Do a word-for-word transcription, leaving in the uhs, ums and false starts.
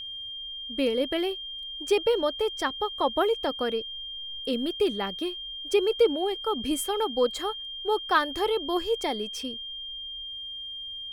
ବେଳେବେଳେ, ଯେବେ ମୋତେ ଚାପ କବଳିତ କରେ, ଏମିତି ଲାଗେ ଯେମିତି ମୁଁ ଏକ ଭୀଷଣ ବୋଝ ମୋ କାନ୍ଧରେ ବୋହି ଚାଲିଛି।